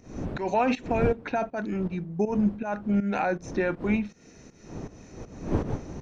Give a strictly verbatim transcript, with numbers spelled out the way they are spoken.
Geräuschvoll klapperten die Bodenplatten, als der Brief